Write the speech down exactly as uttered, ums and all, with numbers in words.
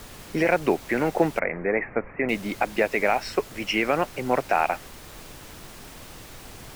Il raddoppio non comprende le stazioni di Abbiategrasso, Vigevano e Mortara.